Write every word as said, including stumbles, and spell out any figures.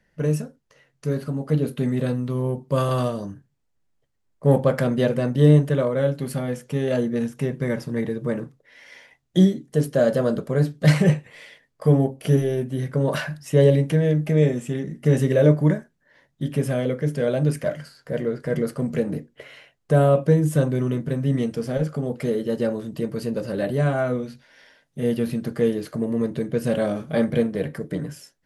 presa. Entonces como que yo estoy mirando pa, como para cambiar de ambiente laboral. Tú sabes que hay veces que pegarse un aire es bueno. Y te estaba llamando por eso. Como que dije como, "Ah, si hay alguien que me, que me, si- que me sigue la locura y que sabe lo que estoy hablando es Carlos. Carlos, Carlos comprende. Estaba pensando en un emprendimiento, ¿sabes? Como que ya llevamos un tiempo siendo asalariados. Eh, yo siento que es como momento de empezar a, a emprender. ¿Qué opinas?